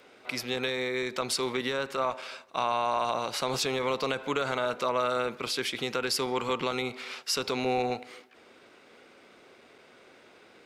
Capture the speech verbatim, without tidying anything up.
Jaký změny tam jsou vidět a, a samozřejmě ono to nepůjde hned, ale prostě všichni tady jsou odhodlaní se tomu